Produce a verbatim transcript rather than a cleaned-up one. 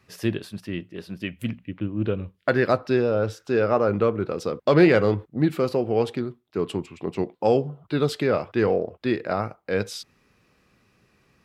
Så jeg synes, det, jeg synes, det er vildt, vi er blevet uddannet. Ja, det er ret, det er, det er ret ejendommeligt, altså. Om ikke andet, mit første år på Roskilde, det var to tusind og to. Og det, der sker det år, det er, at